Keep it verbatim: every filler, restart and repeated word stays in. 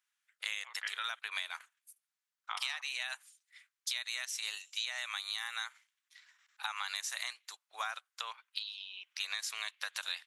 Eh, okay. Te tiro la primera. Ajá. ¿Qué harías, qué harías si el día de mañana amaneces en tu cuarto y tienes un extraterrestre